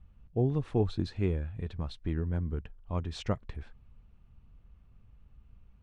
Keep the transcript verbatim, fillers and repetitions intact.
All the forces here, it must be remembered, are destructive.